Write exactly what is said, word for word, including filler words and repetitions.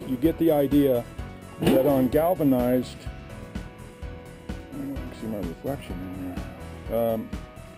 you get the idea that on galvanized, I see my reflection in there. Um,